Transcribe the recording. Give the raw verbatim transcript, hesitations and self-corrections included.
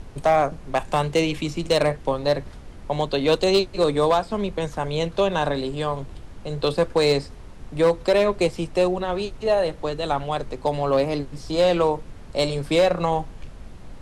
Está bastante difícil de responder. Como te, yo te digo, yo baso mi pensamiento en la religión. Entonces, pues, yo creo que existe una vida después de la muerte, como lo es el cielo, el infierno,